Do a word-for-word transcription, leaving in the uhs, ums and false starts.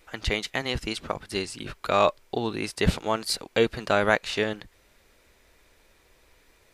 and change any of these properties, you've got all these different ones. So open direction,